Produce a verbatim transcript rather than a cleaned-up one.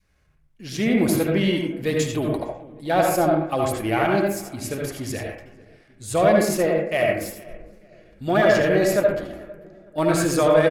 Živim u Srbiji već dugo. Ja sam Austrijanac i srpski zet. Zovem se Ernst. Moja žena je Srpkinja. Ona se zove